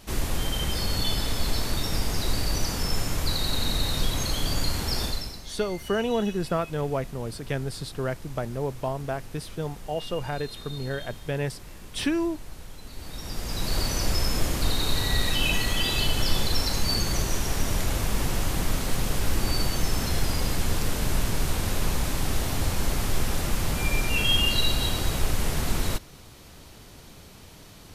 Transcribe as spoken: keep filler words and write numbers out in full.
So, for anyone who does not know White Noise, again, this is directed by Noah Baumbach. This film also had its premiere at Venice two